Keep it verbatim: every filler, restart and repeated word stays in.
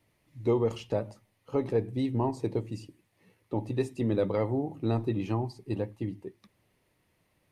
D'Auerstadt regrette vivement cet officier, dont il estimait la bravoure, l'intelligence et l'activité.